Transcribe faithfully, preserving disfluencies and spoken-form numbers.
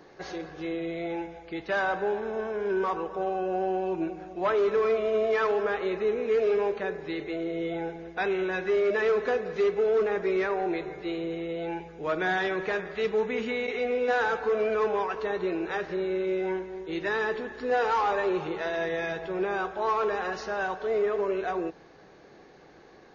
سجين كتاب مرقوم ويل يومئذ للمكذبين الذين يكذبون بيوم الدين وما يكذب به إلا كل معتد أثيم إذا تتلى عليه آياتنا قال أساطير الأولين